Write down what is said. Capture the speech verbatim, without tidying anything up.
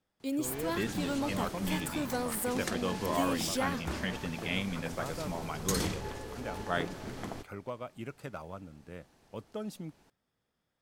Une histoire qui remonte à quatre-vingts ans. Except for those who are already kind of entrenched in the game, and that's like a small minority, right? 결과가 이렇게 나왔는데 어떤 심